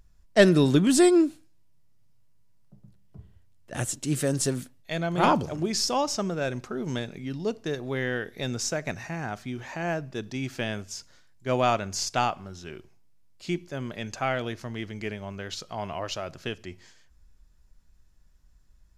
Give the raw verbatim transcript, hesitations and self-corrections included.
and losing, that's a defensive and I mean, problem. We saw some of that improvement. You looked at where in the second half you had the defense go out and stop Mizzou, keep them entirely from even getting on their on our side of the fifty.